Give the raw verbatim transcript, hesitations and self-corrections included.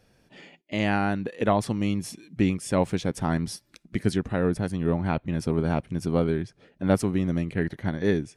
And it also means being selfish at times because you're prioritizing your own happiness over the happiness of others. And that's what being the main character kind of is.